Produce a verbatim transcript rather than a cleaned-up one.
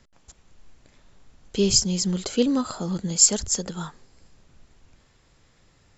песня из мультфильма холодное сердце два